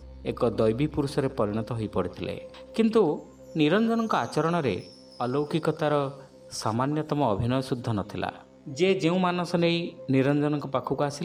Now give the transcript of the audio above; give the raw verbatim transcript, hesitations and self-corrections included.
ଏକ ଦୈବୀ ପୁରୁଷରେ ପରିଣତ ହୋଇପଡ଼ିଥିଲେ। କିନ୍ତୁ ନିରଞ୍ଜନଙ୍କ ଆଚରଣରେ ଅଲୌକିକତାର ସାମାନ୍ୟତମ ଅଭିନୟ ଶୁଦ୍ଧ ନଥିଲା। ଯେ ଯେଉଁ ମାନସ ନେଇ ନିରଞ୍ଜନଙ୍କ ପାଖକୁ ଆସିଲେ